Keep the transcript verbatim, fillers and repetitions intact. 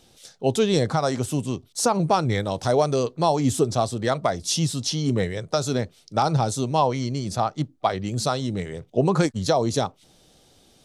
我最近也看到一个数字，上半年哦，台湾的贸易顺差是两百七十七亿美元，但是呢，南韩是贸易逆差一百零三亿美元。我们可以比较一下，